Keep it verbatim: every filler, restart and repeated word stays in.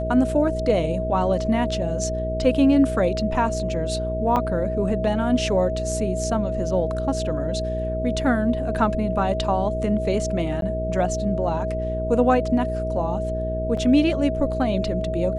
On the fourth day, while at Natchez, taking in freight and passengers, Walker, who had been on shore to see some of his old customers, returned accompanied by a tall, thin-faced man, dressed in black, with a white neckcloth, which immediately proclaimed him to be